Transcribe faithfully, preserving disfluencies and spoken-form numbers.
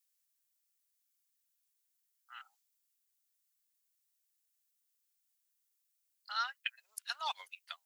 Ah, é nova então.